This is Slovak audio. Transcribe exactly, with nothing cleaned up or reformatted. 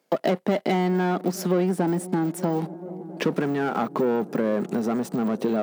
é pé en u svojich zamestnancov. Čo pre mňa ako pre zamestnávateľa